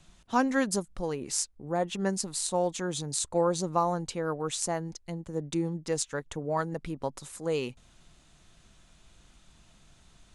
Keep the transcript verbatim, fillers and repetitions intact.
Hundreds of police, regiments of soldiers, and scores of volunteers were sent into the doomed district to warn the people to flee.